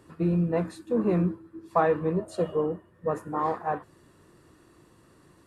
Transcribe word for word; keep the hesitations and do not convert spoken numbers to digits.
been next to him five minutes ago was now at